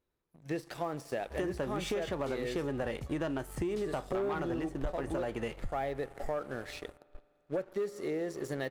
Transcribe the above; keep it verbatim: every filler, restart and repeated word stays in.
this concept. ಅತ್ಯಂತ ವಿಶೇಷವಾದ ವಿಷಯವೆಂದರೆ ಇದನ್ನು ಸೀಮಿತ ಪ್ರಮಾಣದಲ್ಲಿ ಸಿದ್ಧಪಡಿಸಲಾಗಿದೆ. Private partnership. What this is is an